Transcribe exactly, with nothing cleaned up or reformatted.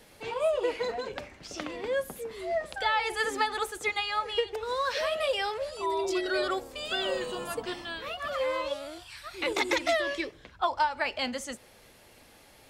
Hey! Hey. She is. Guys, this is my little sister Naomi. Oh, hi Naomi. Oh, look at her little face. Oh my goodness. Hi Naomi. Hi. So cute. Oh, uh, right, and this is